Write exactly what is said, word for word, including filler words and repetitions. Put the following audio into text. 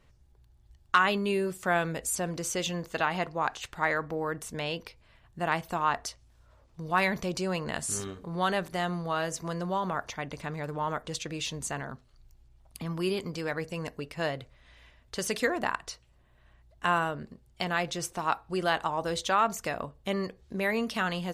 I knew from some decisions that I had watched prior boards make that I thought, why aren't they doing this? Mm. One of them was when the Walmart tried to come here, the Walmart distribution center. And we didn't do everything that we could to secure that. Um, and I just thought we let all those jobs go. And Marion County has